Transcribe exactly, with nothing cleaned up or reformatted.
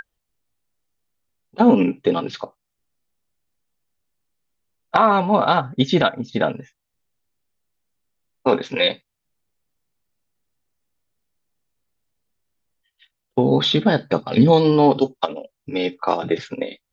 ダウンって何ですか？ああー、もう、あ、一段、一段です。そうですね。東芝やったかな、日本のどっかのメーカーですね。